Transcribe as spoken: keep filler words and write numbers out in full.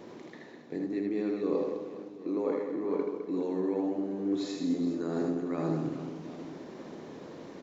Bendemeer Lloyd Road, Lorong Sinaran.